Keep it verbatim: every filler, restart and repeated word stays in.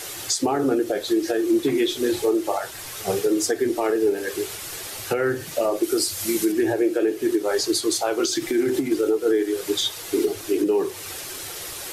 smart manufacturing side, integration is one part. Uh, then the second part is analytics. Third, uh, because we will be having connected devices, so cyber security is another area which you know we ignored.